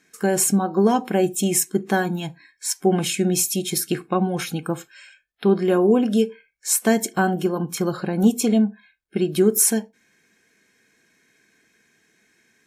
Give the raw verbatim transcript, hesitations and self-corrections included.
смогла пройти испытание с помощью мистических помощников, то для Ольги стать ангелом-телохранителем придется